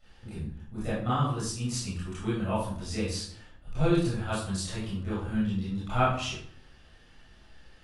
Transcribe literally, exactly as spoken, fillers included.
Lincoln, with that marvellous instinct which women often possess, opposed her husband's taking Bill Herndon into partnership.